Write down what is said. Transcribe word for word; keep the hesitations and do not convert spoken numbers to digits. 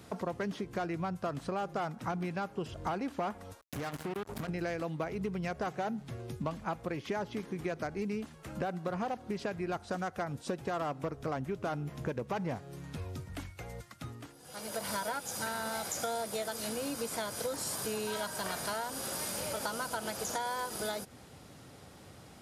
Provinsi Kalimantan Selatan Aminatus Alifah yang turut menilai lomba ini menyatakan mengapresiasi kegiatan ini dan berharap bisa dilaksanakan secara berkelanjutan ke depannya. Kami berharap uh, kegiatan ini bisa terus dilaksanakan, pertama karena kita belajar